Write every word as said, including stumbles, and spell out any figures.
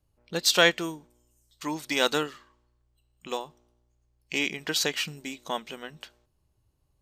Let's try to prove the other law, A intersection B complement.